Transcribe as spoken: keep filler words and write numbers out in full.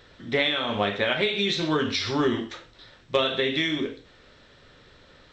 down like that. I hate to use the word droop, but they do